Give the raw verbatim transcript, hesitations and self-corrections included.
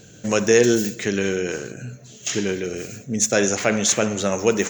modèle que le, que le, le ministère des Affaires municipales nous envoie, des